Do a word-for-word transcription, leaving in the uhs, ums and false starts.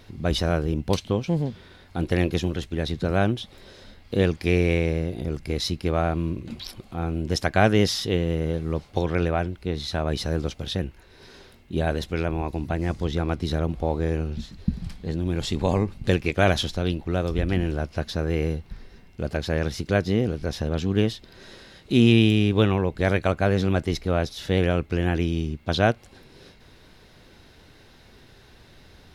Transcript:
baixada d'impostos, uh-huh. entenent que és un respirar ciutadans. El que, el que sí que vam han destacat és eh, el poc relevant que és la baixada del dos per cent. Ja després la meva companya pues, ja matisarà un poc els, els números si vol, perquè clar, això està vinculat òbviament en la taxa de, la taxa de reciclatge, la taxa de basures, i bueno, el que ha recalcat és el mateix que vaig fer al plenari passat.